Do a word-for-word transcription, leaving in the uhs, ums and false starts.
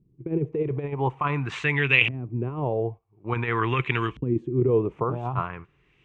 Ben, if they'd have been able to find the singer they have now when they were looking to replace Udo the first yeah. time,